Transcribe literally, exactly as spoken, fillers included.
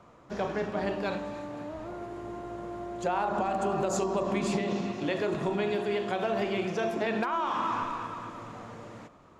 कपड़े पहनकर चार पांचों दसों को पीछे लेकर घूमेंगे तो ये कदर है, ये इज्जत है ना।